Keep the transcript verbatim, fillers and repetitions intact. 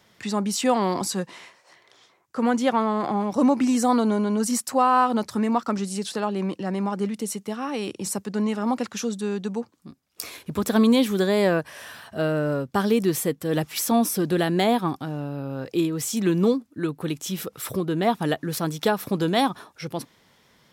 plus ambitieux en se... Comment dire, en, en remobilisant nos, nos, nos histoires, notre mémoire, comme je disais tout à l'heure, les, la mémoire des luttes, et cetera. Et, et ça peut donner vraiment quelque chose de, de beau. Et pour terminer, je voudrais euh, euh, parler de cette, la puissance de la mer euh, et aussi le nom, le collectif Front de mer, enfin, la, le syndicat Front de mer. Je pense